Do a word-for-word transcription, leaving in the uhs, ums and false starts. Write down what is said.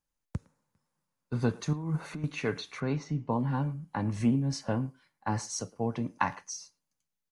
The tour featured Tracy Bonham and Venus Hum as supporting acts.